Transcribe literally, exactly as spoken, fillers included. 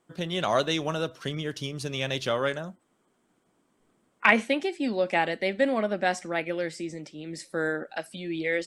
opinion, are they one of the premier teams in the N H L right now? I think if you look at it, they've been one of the best regular season teams for a few years